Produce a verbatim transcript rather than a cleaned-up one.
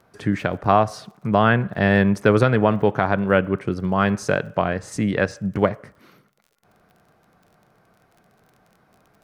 too shall pass line. And there was only one book I hadn't read, which was Mindset by C S Dweck.